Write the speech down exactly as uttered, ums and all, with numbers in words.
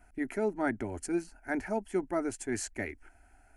You killed my daughters and helped your brothers to escape.